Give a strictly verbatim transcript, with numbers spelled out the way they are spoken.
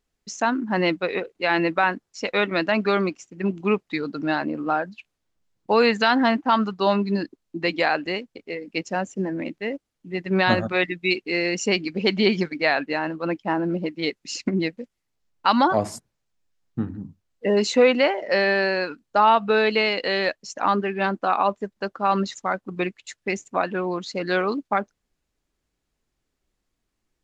Bilsem hani bö- yani ben şey ölmeden görmek istediğim grup diyordum yani yıllardır. O yüzden hani tam da doğum günü de geldi. E, geçen sene miydi? Dedim yani Aha. böyle bir e, şey gibi hediye gibi geldi yani bana kendimi hediye etmişim gibi. Ama As. Hı hı. e, şöyle e, daha böyle e, işte underground daha altyapıda kalmış farklı böyle küçük festivaller olur şeyler olur. Farklı